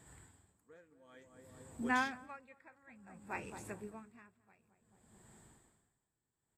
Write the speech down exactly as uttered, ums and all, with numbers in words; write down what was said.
Red and white. No, well, you're covering the white, so we won't have white.